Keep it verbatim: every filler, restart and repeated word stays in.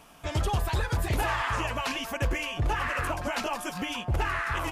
On the jaw, I levitate. Yeah, I'm lead for the beat. I'm gonna top round dance with me.